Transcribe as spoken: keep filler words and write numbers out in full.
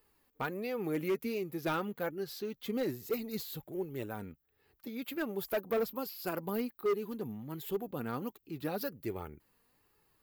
پننہ مالیٲتی انتظام کرنہٕ سۭتۍ چھ مےٚ ذہنی سکون میلان تہٕ یہ چھ مےٚ مستقبلس منٛز سرمایہ کٲری ہنٛد منصوبہٕ بناونک اجازت دوان۔